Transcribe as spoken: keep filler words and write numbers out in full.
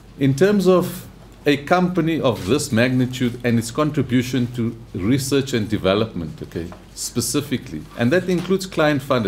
In terms of a company of this magnitude and its contribution to research and development, okay, specifically, and that includes client funded.